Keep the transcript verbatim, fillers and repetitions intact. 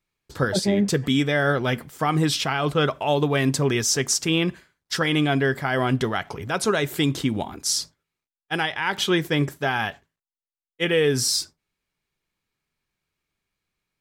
Percy okay. to be there, like from his childhood all the way until he is sixteen, training under Chiron directly. That's what I think he wants. And I actually think that it is